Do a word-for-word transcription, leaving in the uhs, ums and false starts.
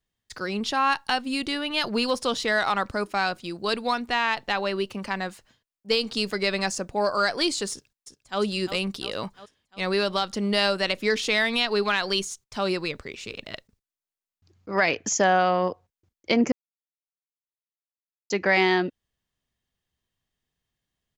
screenshot of you doing it. We will still share it on our profile if you would want that. That way we can kind of thank you for giving us support, or at least just tell you thank you. You know, we would love to know that if you're sharing it, we want to at least tell you we appreciate it. Right. So in Instagram,